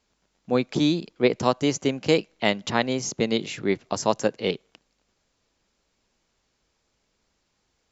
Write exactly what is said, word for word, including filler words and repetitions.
Mui Kee Red Tortoise Steamed Cake and Chinese Spinach with Assorted Egg